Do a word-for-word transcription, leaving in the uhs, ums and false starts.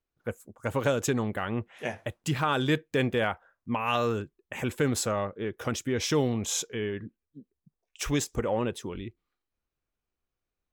refereret til nogle gange, ja. At de har lidt den der meget halvfemser øh, konspirations øh, twist på det overnaturlige.